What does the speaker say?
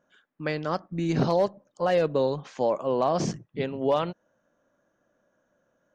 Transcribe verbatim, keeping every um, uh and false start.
may not be held liable for a loss in one